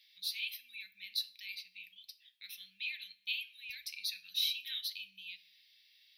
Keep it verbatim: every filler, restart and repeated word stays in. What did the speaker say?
Van zeven miljard mensen op deze wereld, waarvan meer dan één miljard in zowel China als Indië.